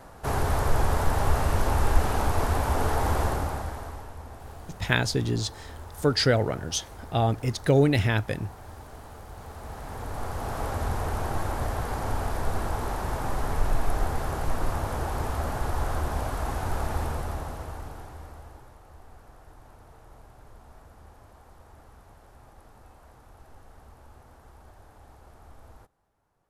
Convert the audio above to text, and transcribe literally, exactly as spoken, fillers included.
Passages for trail runners. Um, it's going to happen.